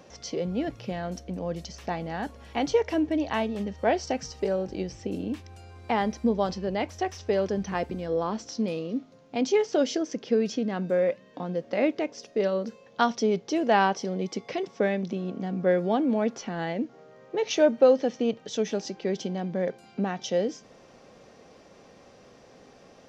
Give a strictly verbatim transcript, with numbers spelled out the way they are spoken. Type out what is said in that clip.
to a new account in order to sign up. Enter your company I D in the first text field you see and move on to the next text field and type in your last name. Enter your social security number on the third text field. After you do that, you'll need to confirm the number one more time. Make sure both of the social security number matches.